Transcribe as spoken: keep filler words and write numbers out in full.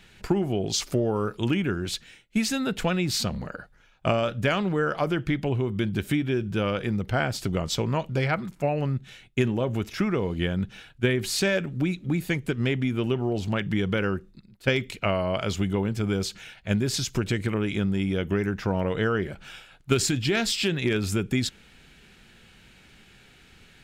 approvals for leaders, he's in the twenties somewhere, uh, down where other people who have been defeated uh, in the past have gone. So no, they haven't fallen in love with Trudeau again. They've said, we, we think that maybe the Liberals might be a better take uh, as we go into this, and this is particularly in the uh, Greater Toronto area. The suggestion is that these